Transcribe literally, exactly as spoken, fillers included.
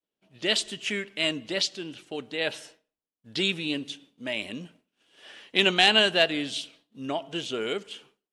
destitute and destined for death, deviant man, in a manner that is not deserved,